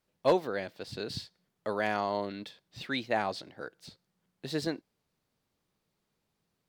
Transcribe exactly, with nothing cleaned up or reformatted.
overemphasis around three thousand hertz. This isn't